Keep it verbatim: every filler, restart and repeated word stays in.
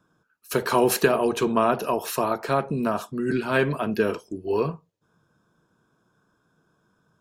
Verkauft der Automat auch Fahrkarten nach Mülheim an der Ruhr?